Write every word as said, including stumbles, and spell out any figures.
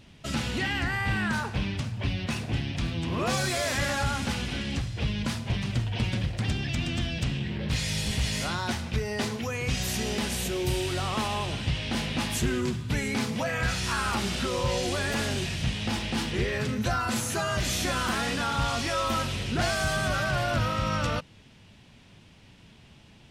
Yeah! Oh yeah! I've been waiting so long to be where I'm going, in the sunshine of your love.